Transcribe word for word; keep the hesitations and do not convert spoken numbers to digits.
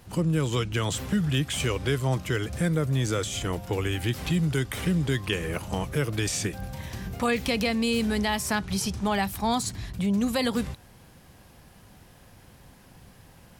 Premières audiences publiques sur d'éventuelles indemnisations pour les victimes de crimes de guerre en R D C. Paul Kagame menace implicitement la France d'une nouvelle rupture.